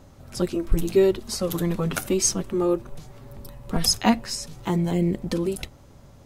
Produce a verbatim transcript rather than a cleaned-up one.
It's looking pretty good, so we're going to go into face select mode, press X, and then delete.